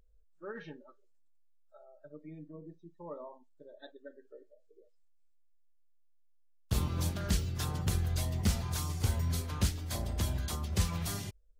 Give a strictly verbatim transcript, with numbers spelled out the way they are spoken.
version of it. Uh, I hope you enjoyed this tutorial. I'm going to add the render phrase after this.